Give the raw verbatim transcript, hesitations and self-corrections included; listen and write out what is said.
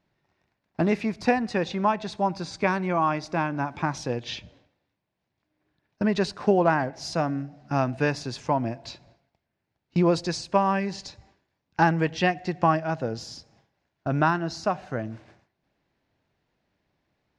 And if you've turned to it, you might just want to scan your eyes down that passage. Let me just call out some um, verses from it. He was despised and rejected by others, a man of suffering